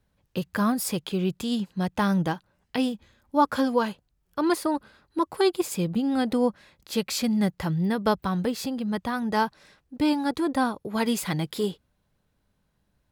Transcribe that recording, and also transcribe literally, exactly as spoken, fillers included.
Account ꯁꯦꯀ꯭ꯌꯨꯔꯤꯇꯤꯒꯤ ꯃꯇꯥꯡꯗ ꯑꯩ ꯋꯥꯈꯜ ꯋꯥꯏ, ꯑꯃꯁꯨꯡ ꯃꯈꯣꯏꯒꯤ ꯁꯦꯚꯤꯡ ꯑꯗꯨ ꯆꯦꯛꯁꯤꯟꯅ ꯊꯝꯅꯕ ꯄꯥꯝꯕꯩꯁꯤꯡꯒꯤ ꯃꯇꯥꯡꯗ ꯕꯦꯡꯛ ꯑꯗꯨꯗ ꯋꯥꯔꯤ ꯁꯥꯅꯈꯤ ꯫